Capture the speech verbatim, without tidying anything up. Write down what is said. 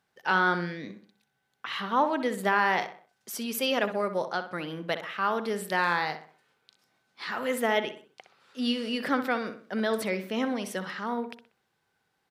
Um, how does that... So you say you had a horrible upbringing, but how does that... How is that... You, you come from a military family, so how